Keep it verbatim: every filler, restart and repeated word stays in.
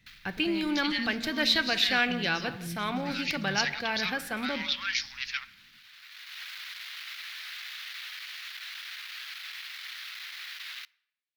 अतिन्यूनं पञ्चदश वर्षाणि यावत् सामूहिकबलात्कारः सम्भव